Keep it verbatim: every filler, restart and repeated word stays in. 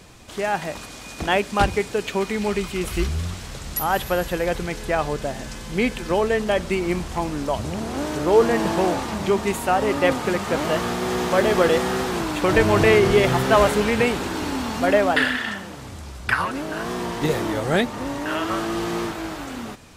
क्या है, night market तो छोटी मोटी चीज़ थी, आज पता चलेगा तुम्हें क्या होता है। Meet Rowland at the impound lot. Rowland हो जो कि सारे डेब्ट कलेक्ट करता है, बड़े बड़े छोटे मोटे, ये हफ्ता वसूली नहीं, बड़े वाले। Yeah, you all right?